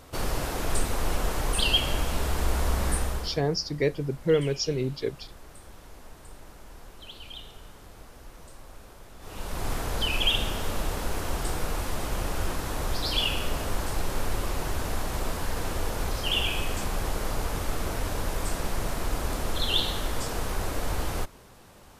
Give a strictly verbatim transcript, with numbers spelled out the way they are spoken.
Chance to get to the pyramids in Egypt.